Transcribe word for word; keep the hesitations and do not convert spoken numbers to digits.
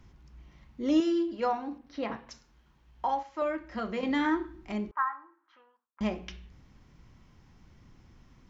Lee Yong Kiat, Orfeur Cavenagh and Tan Chee Teck.